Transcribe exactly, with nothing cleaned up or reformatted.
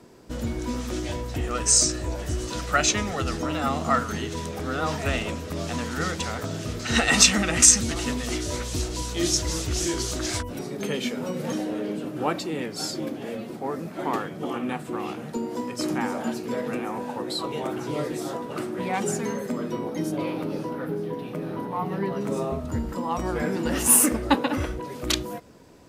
Okay, it's depression where the renal artery, renal vein, and the ureter enter and exit the kidney. Keisha, what is the important part of a nephron is found in the renal corpuscle? The answer is A. Glomerulus. Glomerulus.